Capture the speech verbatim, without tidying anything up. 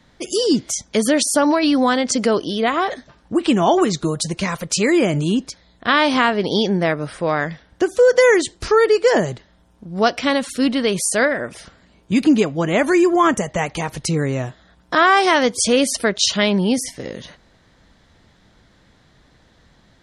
To eat. Is there somewhere you wanted to go eat at? We can always go to the cafeteria and eat. I haven't eaten there before. The food there is pretty good. What kind of food do they serve? You can get whatever you want at that cafeteria. I have a taste for Chinese food.